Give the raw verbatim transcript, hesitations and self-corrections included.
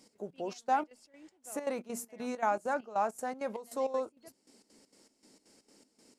Купошта се регистрира за гласање во со